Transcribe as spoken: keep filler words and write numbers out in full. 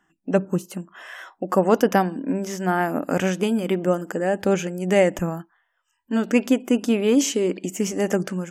допустим. У кого-то там, не знаю, рождение ребенка, да, тоже не до этого. Ну, какие-то такие вещи, и ты всегда так думаешь,